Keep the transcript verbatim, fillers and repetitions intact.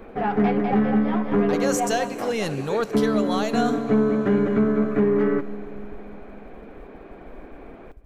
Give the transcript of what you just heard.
I guess technically in North Carolina.